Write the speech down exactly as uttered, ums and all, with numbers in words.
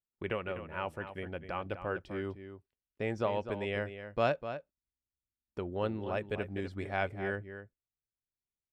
We don't know now if we're getting a Donda Part two. Things all up in the air. But the one light bit of news we have here